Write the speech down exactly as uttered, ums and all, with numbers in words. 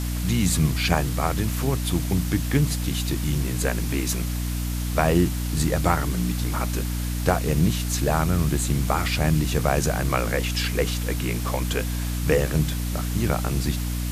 diesem scheinbar den Vorzug und begünstigte ihn in seinem Wesen, weil sie Erbarmen mit ihm hatte, da er nichts lernen und es ihm wahrscheinlicherweise einmal recht schlecht ergehen konnte, während nach ihrer Ansicht